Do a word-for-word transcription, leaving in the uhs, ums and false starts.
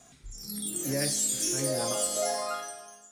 Yes, ayun lang.